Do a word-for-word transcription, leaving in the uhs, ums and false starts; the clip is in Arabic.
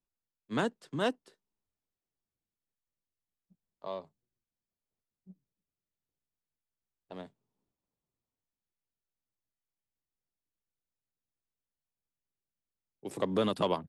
مات مات. اه تمام. وفي ربنا طبعا.